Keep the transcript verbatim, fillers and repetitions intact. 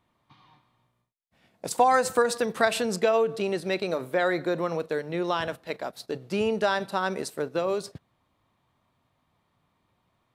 As far as first impressions go, Dean is making a very good one with their new line of pickups. The Dean Dime Time is for those